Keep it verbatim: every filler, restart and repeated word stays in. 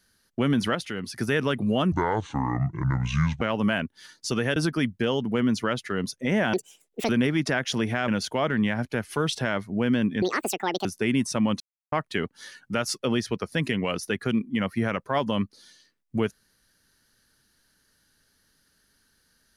women's restrooms because they had like one bathroom and it was used by all the men. So they had to physically build women's restrooms. And for the Navy to actually have in a squadron, you have to first have women in the officer corps because they need someone to talk to. That's at least what the thinking was. They couldn't, you know, if you had a problem with